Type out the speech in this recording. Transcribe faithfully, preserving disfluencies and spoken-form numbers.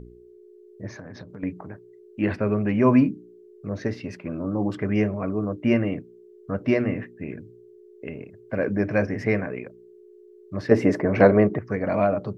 esa, esa película. Y hasta donde yo vi, no sé si es que no, no busqué bien o algo, no tiene, no tiene este, eh, detrás de escena, digamos. No sé si es que realmente fue grabada